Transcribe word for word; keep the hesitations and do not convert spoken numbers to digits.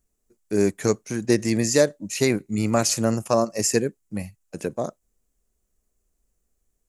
e, köprü dediğimiz yer şey Mimar Sinan'ın falan eseri mi acaba?